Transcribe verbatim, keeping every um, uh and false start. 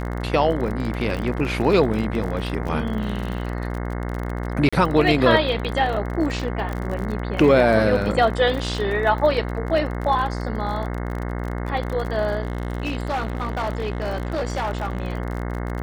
挑文艺片，也不是所有文艺片我喜欢。嗯、你看过那个？因为它也比较有故事感，文艺片，对，然后又比较真实，然后也不会花什么太多的预算放到这个特效上面。